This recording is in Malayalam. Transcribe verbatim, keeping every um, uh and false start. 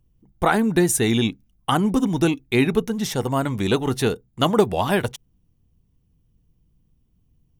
പ്രൈം ഡേ സെയിലിൽ അമ്പത് മുതൽ എഴുപത്തഞ്ച് ശതമാനം വില കുറച്ച് നമ്മുടെ വായടച്ചു.